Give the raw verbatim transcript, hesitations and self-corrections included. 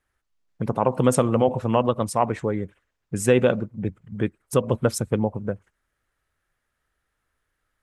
انت تعرضت مثلا لموقف النهارده كان صعب شويه، ازاي بقى بت- بت- بتظبط نفسك في الموقف ده؟